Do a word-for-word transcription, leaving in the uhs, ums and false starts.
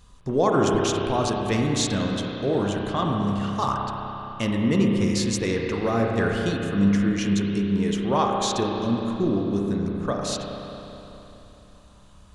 The waters which deposit vein stones and ores are commonly hot, and in many cases they have derived their heat from intrusions of igneous rock still uncooled within the crust.